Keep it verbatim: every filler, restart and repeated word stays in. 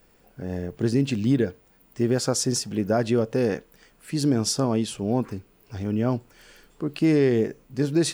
É, o presidente Lira teve essa sensibilidade, eu até fiz menção a isso ontem, na reunião, porque desde esse